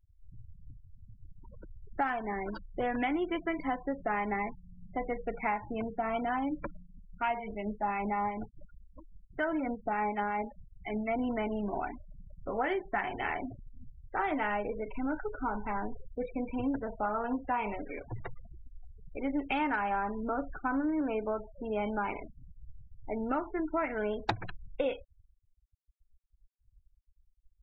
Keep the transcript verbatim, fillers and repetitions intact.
Cyanide. There are many different tests of cyanide, such as potassium cyanide, hydrogen cyanide, sodium cyanide, and many, many more. But what is cyanide? Cyanide is a chemical compound which contains the following cyanide groups. It is an anion, most commonly labeled C N minus. And most importantly, it